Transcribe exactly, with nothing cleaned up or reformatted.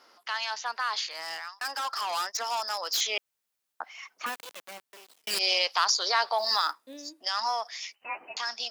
刚要上大学，然后刚高考完之后呢，我去餐厅里面去打暑假工嘛，嗯，然后餐厅